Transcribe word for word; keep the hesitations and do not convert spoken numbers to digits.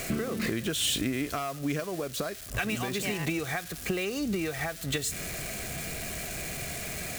Really? You just um, we have a website. I mean, obviously, yeah. do you have to play? Do you have to just